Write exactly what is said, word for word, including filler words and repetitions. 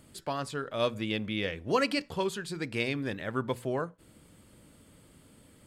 Sponsor of the N B A. Want to get closer to the game than ever before?